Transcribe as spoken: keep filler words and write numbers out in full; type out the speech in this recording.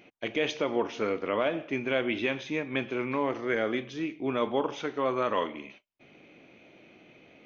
Aquesta borsa de treball tindrà vigència mentre no es realitzi una borsa que la derogui.